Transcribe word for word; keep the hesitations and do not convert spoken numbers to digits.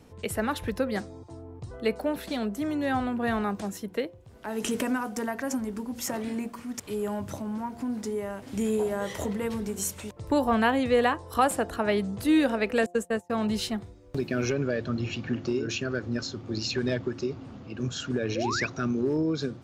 Et ça marche plutôt bien. Les conflits ont diminué en nombre et en intensité. Avec les camarades de la classe, on est beaucoup plus à l'écoute et on prend moins compte des, euh, des euh, problèmes ou des disputes. Pour en arriver là, Ross a travaillé dur avec l'association Andy Chien. Dès qu'un jeune va être en difficulté, le chien va venir se positionner à côté et donc soulager certains mots.